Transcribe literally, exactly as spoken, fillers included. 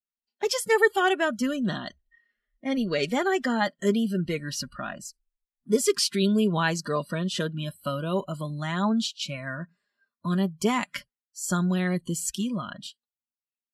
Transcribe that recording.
I just never thought about doing that. Anyway, then I got an even bigger surprise. This extremely wise girlfriend showed me a photo of a lounge chair on a deck somewhere at this ski lodge.